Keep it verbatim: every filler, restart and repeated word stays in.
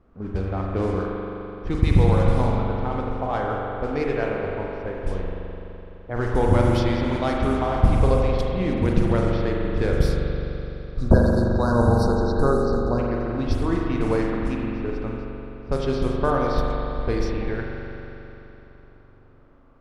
We've been knocked over. Two people were at home at the time of the fire, but made it out of the home safely. Every cold weather season, we like to remind people of these few winter weather safety tips. Keep anything flammable, such as curtains and blankets, at least three feet away from heating systems, such as the furnace, space heater,